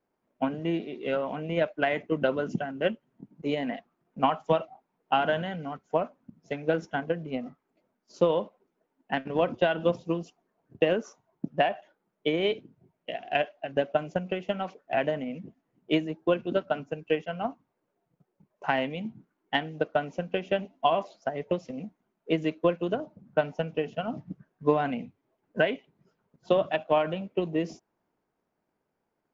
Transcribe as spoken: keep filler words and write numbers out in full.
only uh, only applied to double stranded D N A, not for R N A, not for single stranded D N A. So, and what Chargaff's rule tells that a uh, the concentration of adenine is equal to the concentration of thymine, and the concentration of cytosine is equal to the concentration of guanine, right? So according to this